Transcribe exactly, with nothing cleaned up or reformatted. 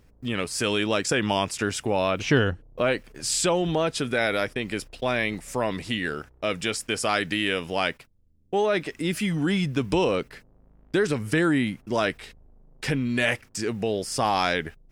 you know, silly, like say Monster Squad. Sure. Like so much of that I think is playing from here of just this idea of like, well, like if you read the book, there's a very like connectable side